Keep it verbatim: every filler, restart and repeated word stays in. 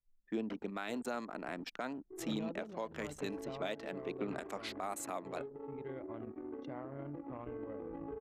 führen, die gemeinsam an einem Strang ziehen, erfolgreich sind, sich weiterentwickeln und einfach Spaß haben, weil